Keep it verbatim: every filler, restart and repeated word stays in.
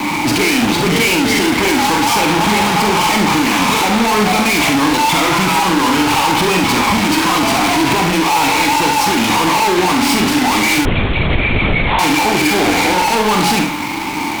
Games, the games take place from seven p m until ten p m For more information on the charity fund run and how to enter, please contact the W I S S C on oh one six one and oh four or oh one six